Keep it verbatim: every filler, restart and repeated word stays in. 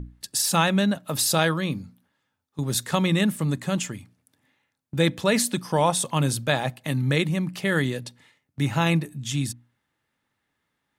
Simon of Cyrene, who was coming in from the country. They placed the cross on his back and made him carry it behind Jesus.